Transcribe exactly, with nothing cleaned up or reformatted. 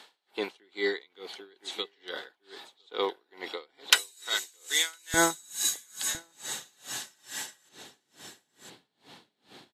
in through here and go through its filter dryer. So we're going to go ahead and crack Freon now.